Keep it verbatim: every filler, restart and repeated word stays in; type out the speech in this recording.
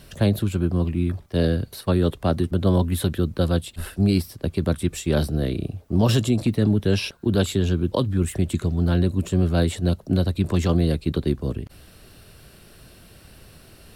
mieszkańców, żeby mogli te swoje odpady będą mogli sobie oddawać w miejsce takie bardziej przyjazne i może dzięki temu też uda się, żeby odbiór śmieci komunalnych utrzymywali się na, na takim poziomie, jaki do tej pory.